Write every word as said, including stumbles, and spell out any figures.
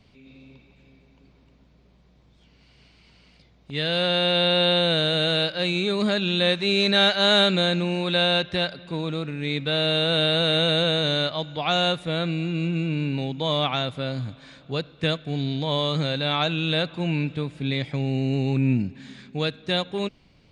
يا أيها الذين آمنوا لا تأكلوا الربا أضعافا مضاعفة واتقوا الله لعلكم تفلحون. واتقوا